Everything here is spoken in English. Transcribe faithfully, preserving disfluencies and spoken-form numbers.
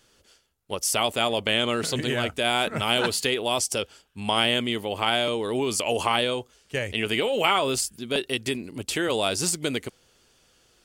what, South Alabama or something yeah. like that. And Iowa State lost to Miami of Ohio, or it was Ohio. Okay. And you're thinking, oh, wow, this, but it didn't materialize. This has been the